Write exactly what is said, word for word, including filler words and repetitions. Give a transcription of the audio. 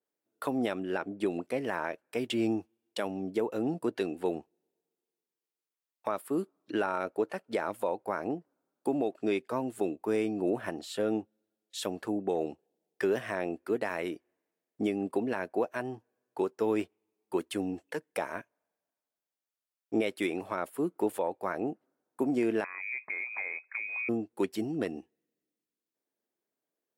không nhằm lạm dụng cái lạ, cái riêng trong dấu ấn của từng vùng. Hoa Phước là của tác giả Võ Quảng, của một người con vùng quê Ngũ Hành Sơn, sông Thu Bồn, cửa hàng cửa đại, nhưng cũng là của anh, của tôi, của chung tất cả. Nghe chuyện Hoa Phước của Võ Quảng cũng như là của chính mình.